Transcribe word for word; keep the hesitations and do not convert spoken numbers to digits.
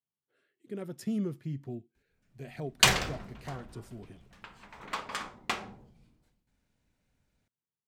You can have a team of people that help construct the character for him.